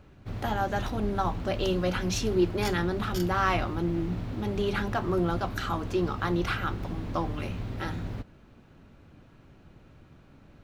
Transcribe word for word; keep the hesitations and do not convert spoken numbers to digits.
แต่เราจะทนหลอกตัวเองไปทั้งชีวิตเนี่ยนะมันทำได้เหรอมันมันดีทั้งกับมึงแล้วกับเขาจริงเหรออันนี้ถามตรงๆเลย